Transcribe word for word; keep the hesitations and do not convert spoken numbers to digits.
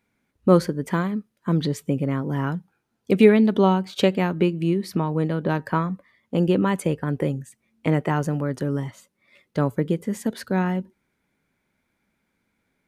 Most of the time, I'm just thinking out loud. If you're into blogs, check out big view small window dot com and get my take on things in a thousand words or less. Don't forget to subscribe.